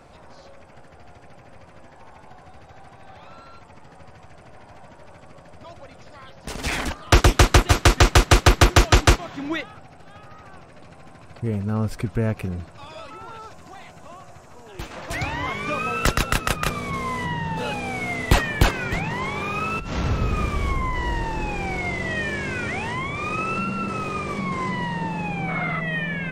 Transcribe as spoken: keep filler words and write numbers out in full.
Nobody tries to with. Okay, now let's get back and